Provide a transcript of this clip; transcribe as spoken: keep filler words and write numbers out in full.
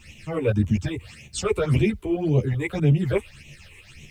La députée souhaite œuvrer pour une économie verte